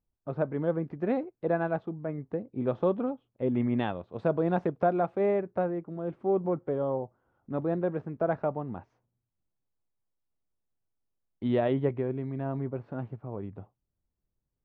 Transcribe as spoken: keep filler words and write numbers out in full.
O sea, primero veintitrés eran a la sub veinte y los otros eliminados. O sea, podían aceptar la oferta de como del fútbol, pero no podían representar a Japón más. Y ahí ya quedó eliminado mi personaje favorito.